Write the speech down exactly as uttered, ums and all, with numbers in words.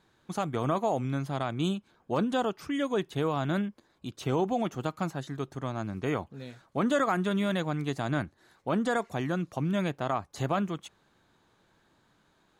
공사 면허가 없는 사람이 원자로 출력을 제어하는 이 제어봉을 조작한 사실도 드러났는데요. 네. 원자력 안전위원회 관계자는 원자력 관련 법령에 따라 재반 조치